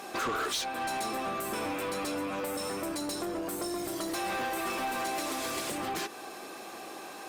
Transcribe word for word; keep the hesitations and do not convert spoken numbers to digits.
curves.